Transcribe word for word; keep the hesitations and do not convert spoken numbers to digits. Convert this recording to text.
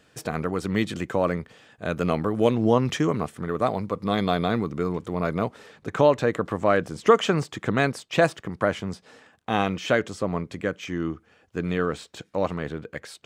Stander was immediately calling uh, the number one one two. I'm not familiar with that one, but nine nine nine would be the one I'd know. The call taker provides instructions to commence chest compressions and shout to someone to get you the nearest automated extraction.